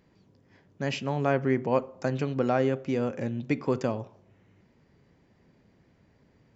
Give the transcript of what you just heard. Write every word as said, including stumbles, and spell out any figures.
National Library Board Tanjong Berlayer Pier and Big Hotel